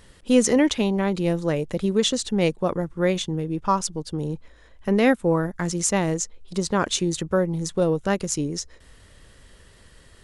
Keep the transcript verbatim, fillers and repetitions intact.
He has entertained an idea of late that he wishes to make what reparation may be possible to me, and therefore, as he says, he does not choose to burden his will with legacies,